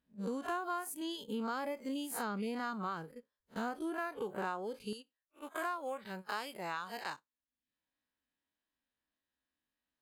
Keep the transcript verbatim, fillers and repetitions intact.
દૂતાવાસની ઇમારતની સામેના માર્ગ ધાતુના ટુકડાઓથી ટુકડાઓ ઢંકાઈ ગયા હતા.